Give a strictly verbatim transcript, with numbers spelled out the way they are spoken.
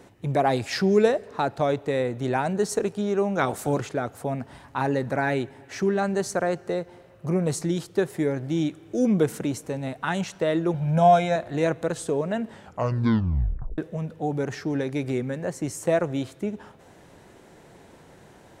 Im Bereich Schule hat heute die Landesregierung auf Vorschlag von alle drei Schullandesräte grünes Licht für die unbefristete Einstellung neuer Lehrpersonen an der und Oberschule gegeben. Das ist sehr wichtig.